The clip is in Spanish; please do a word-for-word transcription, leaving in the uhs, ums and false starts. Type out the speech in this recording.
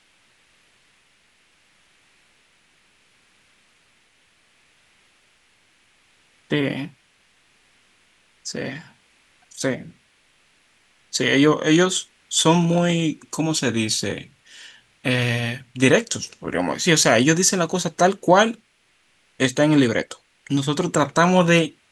Sí, sí, sí. Sí, ellos, ellos son muy, ¿cómo se dice? Eh, directos, podríamos decir. O sea, ellos dicen la cosa tal cual está en el libreto. Nosotros tratamos de